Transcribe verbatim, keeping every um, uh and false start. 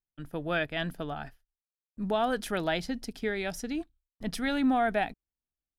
for work and for life. While it's related to curiosity, it's really more about